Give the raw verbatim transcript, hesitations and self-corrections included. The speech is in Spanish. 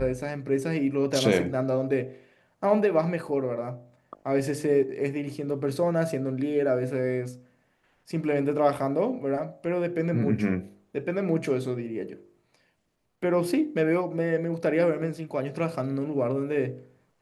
de esas empresas y luego te van Sí, asignando a dónde, a dónde vas mejor, ¿verdad? A veces eh, es dirigiendo personas, siendo un líder, a veces simplemente trabajando, ¿verdad? Pero depende mucho, ujú, depende mucho de eso, diría yo. Pero sí, me veo, me, me gustaría verme en cinco años trabajando en un lugar donde